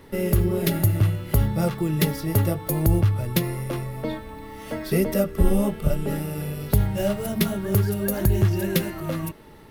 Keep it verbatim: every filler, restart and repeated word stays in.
ewe bakule switaphopa le switaphopa le lava mabozo walezela